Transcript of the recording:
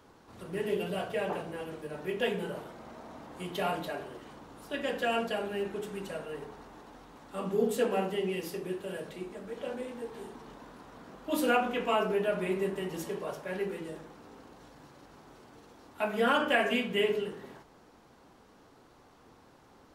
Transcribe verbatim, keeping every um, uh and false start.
तो मैंने कहा क्या करना अगर मेरा बेटा ही ना रहा, ये चाल चल रहे हैं। उसने कहा चाल चल रहे हैं, कुछ भी चल रहे हैं, हम भूख से मर जाएंगे, इससे बेहतर है ठीक है बेटा भेज देते हैं। उस रब के पास बेटा भेज देते हैं जिसके पास पहले भेजा है। अब यहाँ तहजीब देख ले,